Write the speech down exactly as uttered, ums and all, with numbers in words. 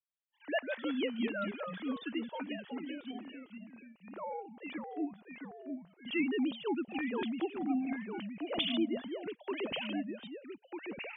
On se défend des fonds de vie. Je prouve, je prouve. J'ai une mission de plus, une mission de plus. Cachée derrière le projectile.